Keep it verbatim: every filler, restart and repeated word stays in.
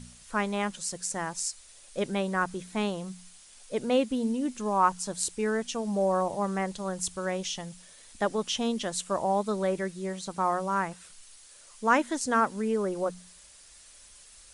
financial success. It may not be fame. It may be new draughts of spiritual, moral, or mental inspiration that will change us for all the later years of our life. Life is not really what